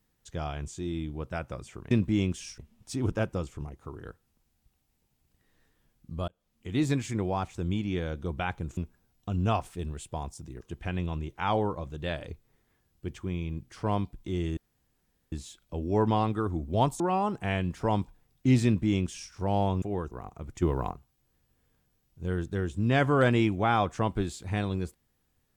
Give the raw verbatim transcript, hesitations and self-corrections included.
guy and see what that does for me. In being, see what that does for my career. But it is interesting to watch the media go back and forth enough in response to the, depending on the hour of the day, between Trump is, is a warmonger who wants Iran and Trump isn't being strong for Iran, to Iran. There's there's never any, wow, Trump is handling this